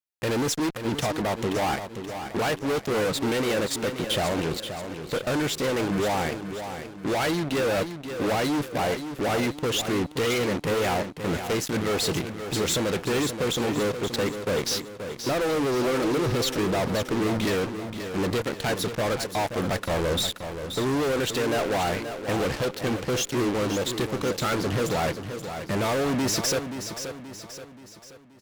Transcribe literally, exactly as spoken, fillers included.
And in this week, we talk about the why. Life will throw us many unexpected challenges, but understanding why. Why you get up, why you fight, why you push through day in and day out in the face of adversity is where some of the greatest personal growth will take place. Not only will we learn a little history about Buckaroo Gear and the different types of products offered by Carlos, but we will understand that why and what helped him push through one of the most difficult times in his life and not only be successful,